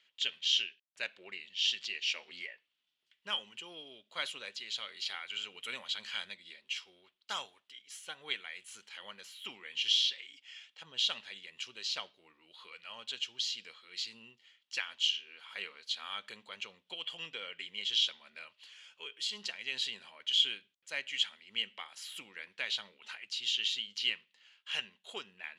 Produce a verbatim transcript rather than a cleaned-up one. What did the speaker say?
正式在柏林世界首演。那我们就快速来介绍一下，就是我昨天晚上看的那个演出，到底三位来自台湾的素人是谁？他们上台演出的效果如何？然后这出戏的核心价值，还有想要跟观众沟通的理念是什么呢？我先讲一件事情哈，就是在剧场里面把素人带上舞台，其实是一件很困难、